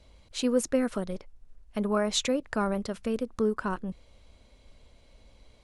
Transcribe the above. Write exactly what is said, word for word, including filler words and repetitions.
She was barefooted, and wore a straight garment of faded blue cotton.